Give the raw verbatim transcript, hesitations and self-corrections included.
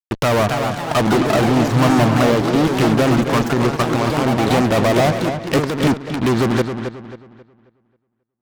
Abdul Aziz Mamman Mayaki, président du conseil départemental de Diène d'Abala, explique les objectifs.